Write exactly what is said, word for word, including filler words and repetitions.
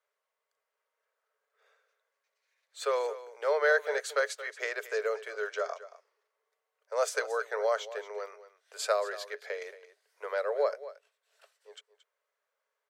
So, no American expects to be paid if they don't do their job. Unless they work in Washington when the salaries get paid, no matter what.